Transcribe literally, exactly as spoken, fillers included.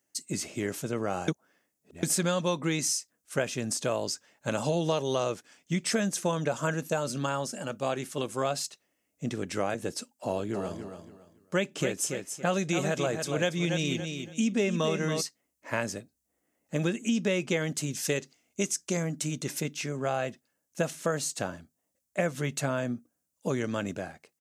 is here for the ride. With some elbow grease, fresh installs, and a whole lot of love, you transformed one hundred thousand miles and a body full of rust into a drive that's all your own. Your own. Brake kits, Brake kits L E D, L E D headlights, headlights whatever, you, whatever need. you need, eBay, eBay Motors mo- has it. And with eBay Guaranteed Fit, it's guaranteed to fit your ride the first time, every time, or your money back.